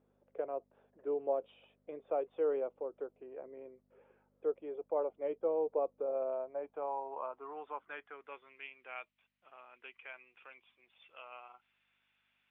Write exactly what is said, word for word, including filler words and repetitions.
cannot do much inside Syria for Turkey. I mean, Turkey is a part of NATO, but uh, NATO, uh, the rules of NATO doesn't mean that uh, they can, for instance, uh,